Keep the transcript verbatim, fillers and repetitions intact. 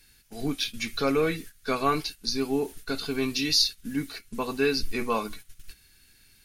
Route du Caloy, quarante, zéro quatre-vingt-dix Luc-Bardez-et-Bargues